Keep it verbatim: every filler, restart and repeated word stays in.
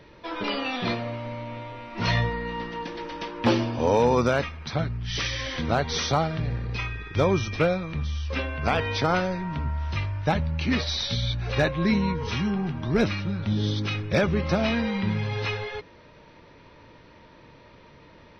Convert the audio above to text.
Oh, that touch, that sigh, those bells, that chime, that kiss that leaves you breathless every time.